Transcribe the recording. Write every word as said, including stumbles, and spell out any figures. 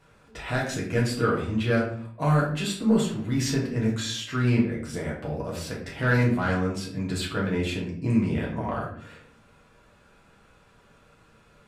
Attacks against the Rohingya are just the most recent and extreme example of sectarian violence and discrimination in Myanmar.